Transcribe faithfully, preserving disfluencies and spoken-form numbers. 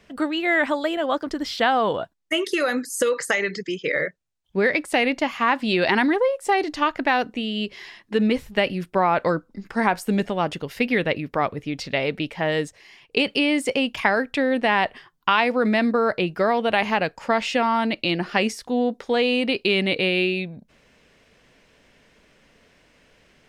Greer, Helena, welcome to the show. Thank you. I'm so excited to be here. We're excited to have you. And I'm really excited to talk about the the myth that you've brought, or perhaps the mythological figure that you've brought with you today, because it is a character that I remember a girl that I had a crush on in high school played in a